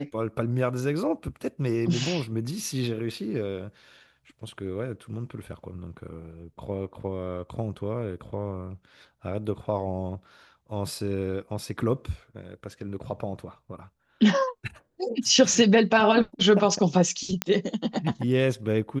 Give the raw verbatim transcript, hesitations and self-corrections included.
Pas, pas le meilleur des exemples, peut-être, mais, mais bon, je me dis, si j'ai réussi, euh, je pense que ouais, tout le monde peut le faire, quoi. Donc, euh, crois, crois, crois en toi et crois, euh, arrête de croire en, en ces, en ces clopes euh, parce qu'elles ne croient pas en toi. Voilà. Sur ces belles paroles, je pense qu'on va se quitter. Yes, bah écoute.